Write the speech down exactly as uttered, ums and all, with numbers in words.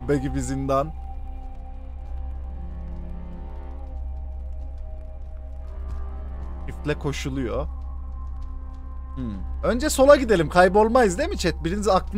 Belki bir zindan. Çiftle koşuluyor. Hmm. Önce sola gidelim. Kaybolmayız değil mi chat? Biriniz aklına